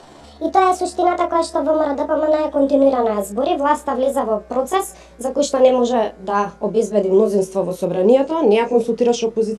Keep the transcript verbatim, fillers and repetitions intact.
И тоа е суштината која што ВМРО Д П М Н Е континуира на избори, власта влиза во процес за кој што не може да обезбеди мнозинство во собранието, не ја консултираше опозицијата